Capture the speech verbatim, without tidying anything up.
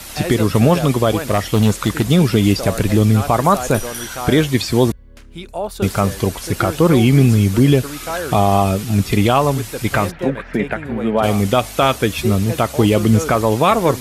Теперь уже можно говорить, прошло несколько дней, уже есть определенная информация, прежде всего конструкции, которые именно и были а, материалом реконструкции, так называемой, достаточно, ну такой, я бы не сказал варвар,